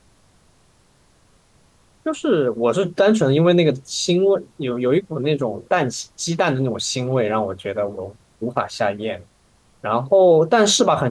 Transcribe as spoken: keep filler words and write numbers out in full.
就是我是单纯因为那个腥味，有有一股那种蛋鸡蛋的那种腥味，让我觉得我无法下咽。然后但是吧，很